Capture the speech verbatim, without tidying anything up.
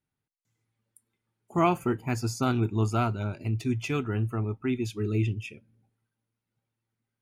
Crawford has a son with Lozada and two children from a previous relationship.